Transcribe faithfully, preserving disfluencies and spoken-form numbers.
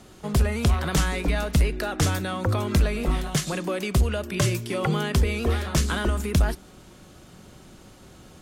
And my girl take up and don't complain. When the body pull up, you take your my pain. And I don't feel bad.